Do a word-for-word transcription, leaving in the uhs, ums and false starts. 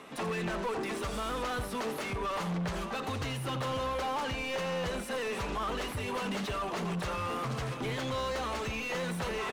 tuwe na kotisa mawasukiwa bakutisa kolola liense malisiwa ni chauta yengo ya liense